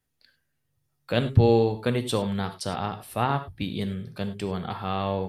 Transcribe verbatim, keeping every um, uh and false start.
Kan paw kan i cawmnak caah fakpi in kan ṭuan a hau.